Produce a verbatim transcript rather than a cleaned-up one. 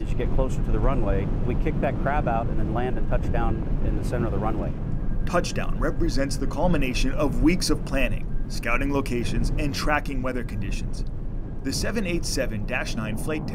As you get closer to the runway, we kick that crab out and then land and touch down in the center of the runway. Touchdown represents the culmination of weeks of planning, scouting locations, and tracking weather conditions. The seven eighty-seven dash nine flight